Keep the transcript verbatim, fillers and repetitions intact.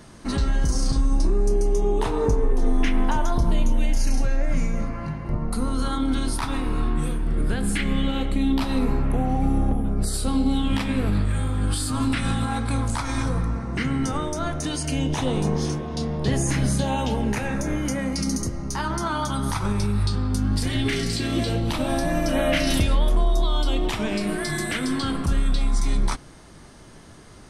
I don't think we should wait, cause I'm just waiting. That's all I can make. Ooh, something real, something I can feel. You know I just can't change. This is how I'm made. I'm not afraid. Take me to the place. You're the one I crave.